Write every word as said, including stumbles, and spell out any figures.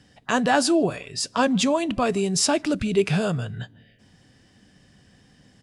And as always, I'm joined by the encyclopedic Herman.